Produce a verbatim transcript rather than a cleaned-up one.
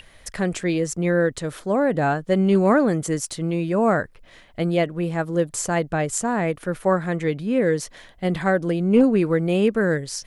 This country is nearer to Florida than New Orleans is to New York, and yet we have lived side by side for four hundred years and hardly knew we were neighbors.